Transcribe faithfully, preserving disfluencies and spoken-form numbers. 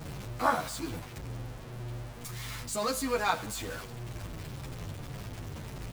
Excuse me. So let's see what happens here.